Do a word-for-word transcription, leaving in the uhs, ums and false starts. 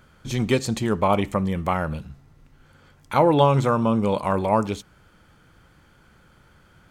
Oxygen gets into your body from the environment. Our lungs are among the, our largest.